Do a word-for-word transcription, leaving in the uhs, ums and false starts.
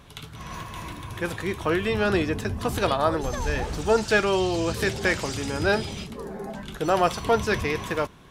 그래서 그게 걸리면은 이제 토스가 망하는 건데, 두 번째로 했을 때 걸리면은 그나마 첫 번째 게이트가